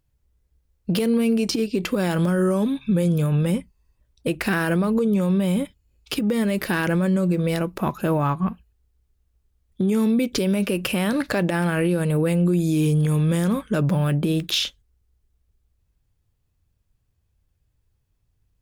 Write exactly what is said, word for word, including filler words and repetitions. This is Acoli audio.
Gin weng gitye ki twero marom me nyome i kare ma gunyome ki bene i kare ma nongo gimito poke woko. Nyom bitime keken ka dano aryo-ni weng guyeyo nyom meno labongo dic.